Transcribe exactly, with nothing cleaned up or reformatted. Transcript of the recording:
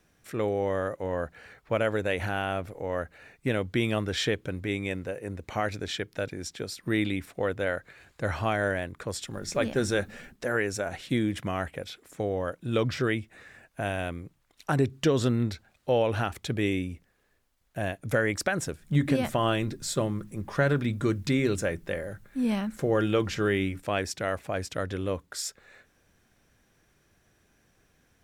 floor or whatever they have, or, you know, being on the ship and being in the in the part of the ship that is just really for their their higher end customers. Like yeah. there's a there is a huge market for luxury, um, and it doesn't all have to be uh, very expensive. You can yeah. find some incredibly good deals out there yeah. for luxury, five star, five star deluxe.